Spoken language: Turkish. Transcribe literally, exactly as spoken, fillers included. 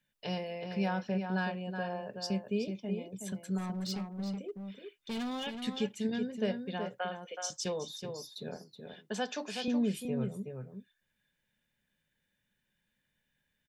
Eee, kıyafetler ya da şey değil, hani, satın alma şeklinde değil. Genel olarak tüketimimi de biraz daha seçici olsun istiyorum. Mesela çok film izliyorum.